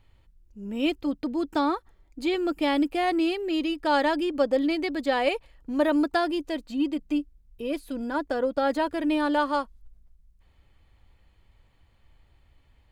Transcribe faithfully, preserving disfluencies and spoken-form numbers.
में तुत्त बुत्त आं जे मकैनिकै ने मेरी कारा गी बदलने दे बजाए मरम्मता गी तरजीह् दित्ती। एह् सुनना तरोताजा करने आह्‌ला हा।